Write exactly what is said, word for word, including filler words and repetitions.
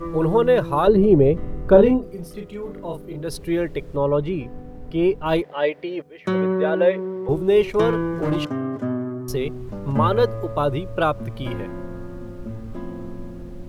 उन्होंने हाल ही में Kalinga institute of industrial technology के आई आई टी विश्वविद्यालय भुवनेश्वर, ओडिशा से मानद उपाधि प्राप्त की है।